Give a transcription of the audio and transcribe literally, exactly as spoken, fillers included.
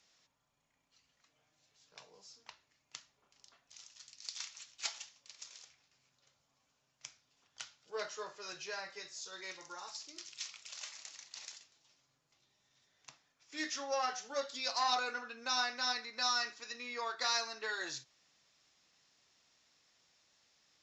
Scott Wilson. Retro for the Jackets, Sergei Bobrovsky. Future Watch rookie auto number to nine ninety-nine for the New York Islanders.